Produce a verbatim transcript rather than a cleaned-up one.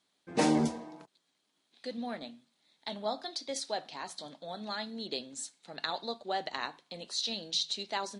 Good morning, and welcome to this webcast on online meetings from Outlook Web App in Exchange two thousand